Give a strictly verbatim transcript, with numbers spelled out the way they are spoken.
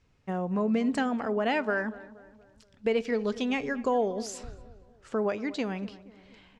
you know, momentum or whatever. But if you're looking at your goals for what you're doing